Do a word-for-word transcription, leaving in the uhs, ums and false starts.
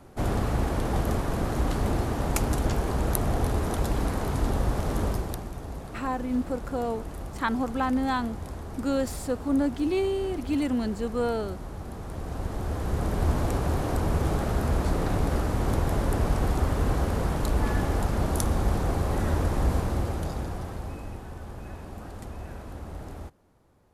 हारिनफोरखौ सानहरब्लानो आं गोसोखौनो गिलिर गिलिर मोनजोबो।